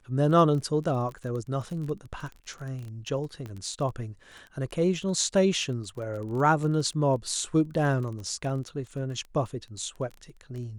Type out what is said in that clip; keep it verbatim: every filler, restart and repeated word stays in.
From then on until dark there was nothing but the packed train, jolting and stopping, and occasional stations where a ravenous mob swooped down on the scantily furnished buffet and swept it clean.